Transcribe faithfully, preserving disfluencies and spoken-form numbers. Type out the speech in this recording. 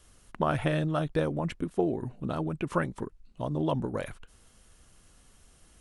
my hand like that once before when I went to Frankfurt on the lumber raft.